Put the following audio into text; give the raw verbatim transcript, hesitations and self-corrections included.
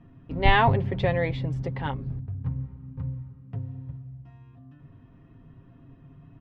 now and for generations to come.